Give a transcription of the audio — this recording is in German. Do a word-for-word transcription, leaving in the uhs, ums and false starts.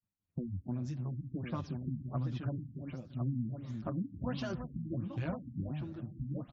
Und dann sieht man nur schwarze, aber du kannst, also, ja,